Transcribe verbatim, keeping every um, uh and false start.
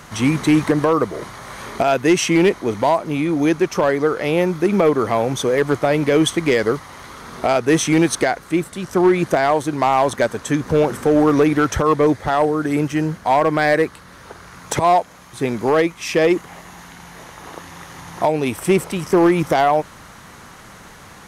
G T convertible. Uh, this unit was bought new with the trailer and the motorhome, so everything goes together. Uh, this unit's got fifty-three thousand miles, got the two point four liter turbo powered engine, automatic. Top is in great shape. Only fifty-three thousand.